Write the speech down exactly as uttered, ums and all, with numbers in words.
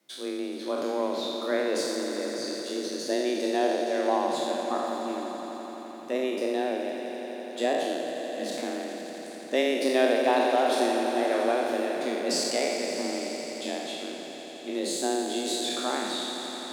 We need what the world's greatest need is Jesus. They need to know that they're lost apart from Him. They need to know that judgment is coming. They need to know that God loves them and made a way for them to escape the coming judgment in His Son, Jesus Christ.